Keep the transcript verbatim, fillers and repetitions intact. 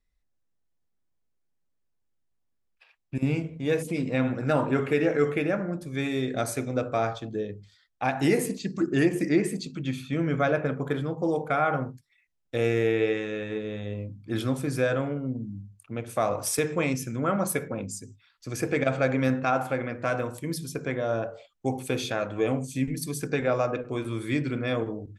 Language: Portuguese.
Sim, e assim, é, não, eu queria, eu queria muito ver a segunda parte de ah, esse tipo, esse, esse tipo de filme vale a pena, porque eles não colocaram, é, eles não fizeram, como é que fala? Sequência, não é uma sequência. Se você pegar fragmentado, fragmentado é um filme, se você pegar corpo fechado é um filme, se você pegar lá depois o vidro, né, o,